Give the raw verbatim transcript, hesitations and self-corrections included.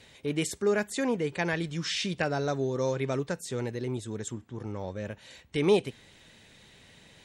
ed esplorazioni dei canali di uscita dal lavoro, rivalutazione delle misure sul turnover. Temete